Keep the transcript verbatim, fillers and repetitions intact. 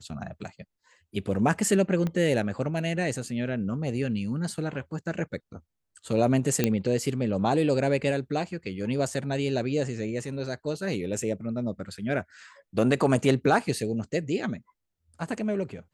zona de plagio. Y por más que se lo pregunté de la mejor manera, esa señora no me dio ni una sola respuesta al respecto. Solamente se limitó a decirme lo malo y lo grave que era el plagio, que yo no iba a ser nadie en la vida si seguía haciendo esas cosas, y yo le seguía preguntando, pero señora, ¿dónde cometí el plagio según usted? Dígame. Hasta que me bloqueó.